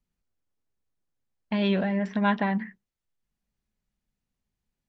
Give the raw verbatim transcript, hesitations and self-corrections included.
ايوه ايوه سمعت عنها.